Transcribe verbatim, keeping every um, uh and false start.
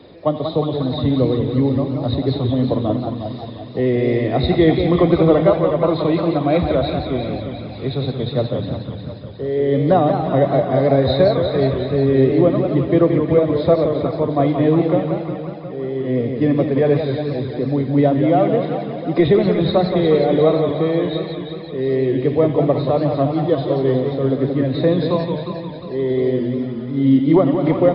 cuántos somos en el siglo veintiuno, así que eso es muy importante. Eh, así que muy contento de estar acá, porque aparte soy hijo de una maestra, así que eso es especial también. Eh, nada, a, a, agradecer, este, y bueno, y espero que puedan usar la plataforma Ineduca. Eh, tiene materiales este, muy, muy amigables, y que lleven el mensaje al hogar de ustedes, eh, y que puedan conversar en familia sobre, sobre lo que tiene el censo, eh, y, y bueno, que puedan